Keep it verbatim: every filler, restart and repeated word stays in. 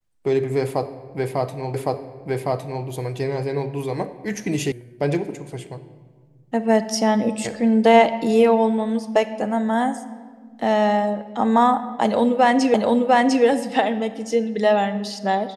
Böyle bir vefat vefatın ol vefat vefatın olduğu zaman, cenazen olduğu zaman üç gün işe. Bence bu da çok saçma. Evet, yani üç Yani günde iyi olmamız beklenemez. Ee, ama hani onu bence hani onu bence biraz vermek için bile vermişler.